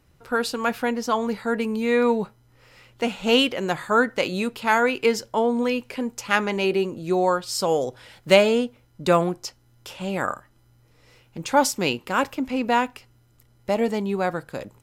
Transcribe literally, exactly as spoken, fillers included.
person, my friend, is only hurting you. The hate and the hurt that you carry is only contaminating your soul. They don't care. And trust me, God can pay back better than you ever could.